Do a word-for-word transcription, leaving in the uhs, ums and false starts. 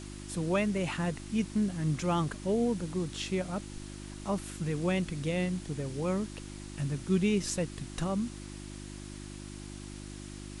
So when they had eaten and drunk all the good cheer up, off they went again to their work, and the goody said to Tom,